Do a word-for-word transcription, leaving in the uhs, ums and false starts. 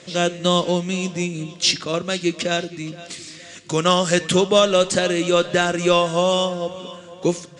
قد ناامیدیم، چیکار مگه کردیم؟ گناه تو بالاتره یا دریاها؟ گفت